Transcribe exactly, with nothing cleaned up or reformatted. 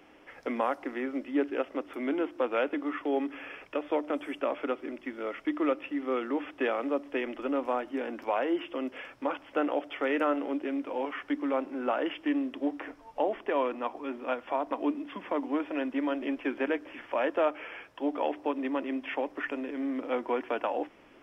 im Markt gewesen, die jetzt erstmal zumindest beiseite geschoben. Das sorgt natürlich dafür, dass eben diese spekulative Luft, der Ansatz, der eben drin war, hier entweicht und macht es dann auch Tradern und eben auch Spekulanten leicht, den Druck auf der nach, Fahrt nach unten zu vergrößern, indem man eben hier selektiv weiter Druck aufbaut, indem man eben Shortbestände im äh, Gold weiter aufbaut.